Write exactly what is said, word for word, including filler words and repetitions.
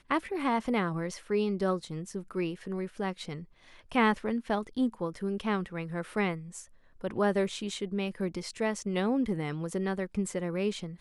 After half an hour's free indulgence of grief and reflection, Catherine felt equal to encountering her friends, but whether she should make her distress known to them was another consideration.